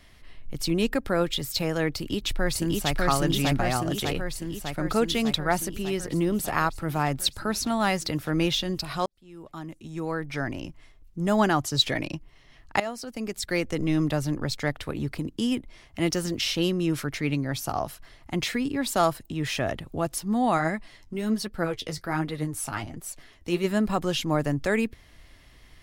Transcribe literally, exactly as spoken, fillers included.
Its unique approach is tailored to each person's each psychology and biology. From coaching to recipes, Noom's app provides personalized information to help you on your journey, no one else's journey. I also think it's great that Noom doesn't restrict what you can eat, and it doesn't shame you for treating yourself. And treat yourself, you should. What's more, Noom's approach is grounded in science. They've even published more than thirty...